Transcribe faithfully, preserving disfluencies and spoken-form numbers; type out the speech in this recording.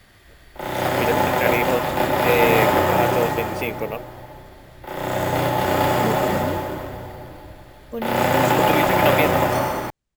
Y los mecanismos eh, a los veinticinco, ¿no? Tú dices que no piensas.